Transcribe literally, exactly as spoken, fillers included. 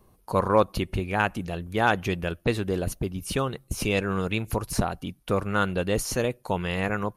corrotti e piegati dal viaggio e dal peso della spedizione, si erano rinforzati, tornando ad essere come erano